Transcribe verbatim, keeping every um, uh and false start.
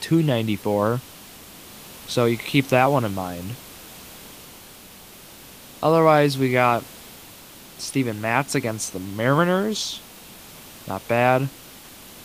two ninety-four. So you can keep that one in mind. Otherwise, we got Steven Matz against the Mariners. Not bad.